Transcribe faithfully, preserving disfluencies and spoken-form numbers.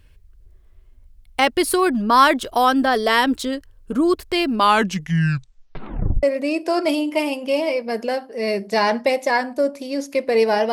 episode Marge on the lamb च Ruth ते मार्ज गी जल्दी तो नहीं कहेंगे, मतलब जान पहचान तो थी उसके परिवार